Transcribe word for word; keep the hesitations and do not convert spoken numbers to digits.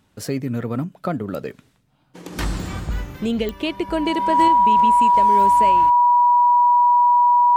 செய்தி நிறுவனம் கண்டுள்ளது. நீங்கள் கேட்டுக்கொண்டிருப்பது பிபிசி தமிழோசை.